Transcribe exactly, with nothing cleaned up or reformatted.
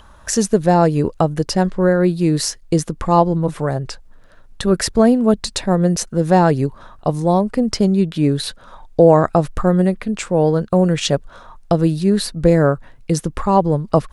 X is the value of the temporary use is the problem of rent. To explain what determines the value of long-continued use or of permanent control and ownership of a use bearer is the problem of